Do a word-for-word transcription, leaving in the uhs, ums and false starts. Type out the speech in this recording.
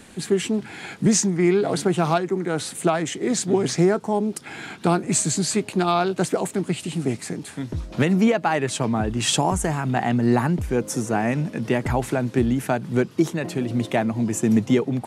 inzwischen wissen will, aus welcher Haltung das Fleisch ist, wo es herkommt, dann ist es ein Signal, dass wir auf dem richtigen Weg sind. Wenn wir beide schon mal die Chance haben, bei einem Landwirt zu sein, der Kaufland beliefert, würde ich natürlich mich gerne noch ein bisschen mit dir umgucken.